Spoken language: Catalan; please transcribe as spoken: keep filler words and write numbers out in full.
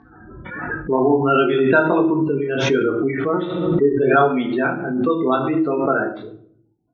La vulnerabilitat a la contaminació d'aqüífers és de grau mitjà en tot l'àmbit del paratge.